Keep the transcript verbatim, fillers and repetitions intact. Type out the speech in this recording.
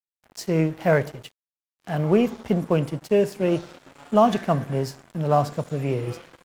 to heritage. And we've pinpointed two or three larger companies in the last couple of years